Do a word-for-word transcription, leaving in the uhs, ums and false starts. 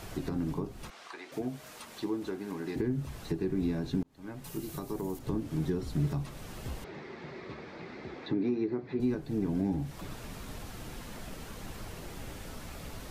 있다는 것, 그리고 기본적인 원리를 제대로 이해하지 못하면 풀기 까다로웠던 문제였습니다. 전기기사 필기 같은 경우